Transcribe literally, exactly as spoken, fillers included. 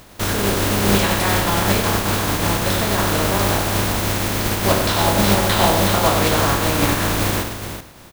คือมีอาการนอนไม่หลับค่ะนอนไม่ค่อยหลับแล้วก็แบบปวดท้องมวนท้องตลอดเวลาอะไรเงี้ยค่ะ